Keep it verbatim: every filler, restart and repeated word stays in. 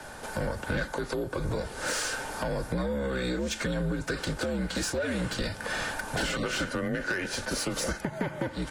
Вот, у меня какой-то опыт был. Вот, ну и ручки у меня были такие тоненькие, слабенькие. Ты что, даже этого намекаете ты, собственно? И